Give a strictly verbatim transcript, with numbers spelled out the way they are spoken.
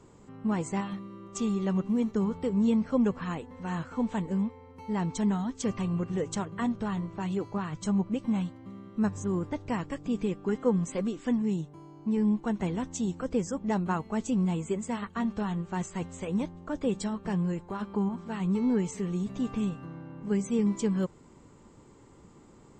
Ngoài ra, chì là một nguyên tố tự nhiên không độc hại và không phản ứng, làm cho nó trở thành một lựa chọn an toàn và hiệu quả cho mục đích này. Mặc dù tất cả các thi thể cuối cùng sẽ bị phân hủy, nhưng quan tài lót chì có thể giúp đảm bảo quá trình này diễn ra an toàn và sạch sẽ nhất có thể cho cả người quá cố và những người xử lý thi thể. Với riêng trường hợp